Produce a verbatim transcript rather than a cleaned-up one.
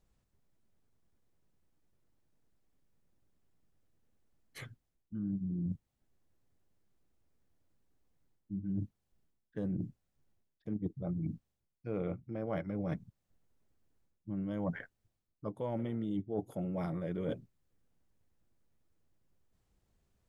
อืมอืมเช่นเช่นบิดวันเออไม่ไหวไม่ไหวมันไม่ไหวแล้วก็ไม่มีพวกของหวานอะไรด้วย